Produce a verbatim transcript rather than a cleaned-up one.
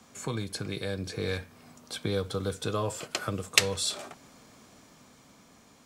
fully to the end here to be able to lift it off, and of course